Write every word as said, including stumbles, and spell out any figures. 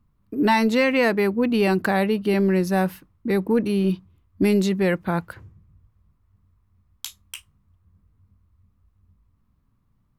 Nigeria ɓe guɗi Yankari Game Reserve, ɓe guɗi Minjibir Park.